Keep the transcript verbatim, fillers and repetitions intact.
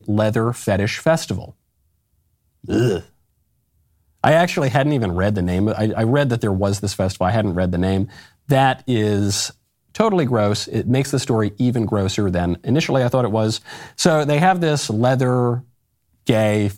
Leather Fetish Festival. Ugh. I actually hadn't even read the name. I, I read that there was this festival. I hadn't read the name. That is totally gross. It makes the story even grosser than initially I thought it was. So they have this leather gay